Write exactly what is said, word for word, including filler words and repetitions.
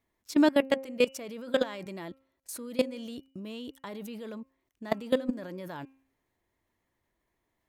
പശ്ചിമഘട്ടത്തിന്റെ ചരിവുകളായതിനാൽ Suryanelli May അരുവികളും നദികളും നിറഞ്ഞതാണ്.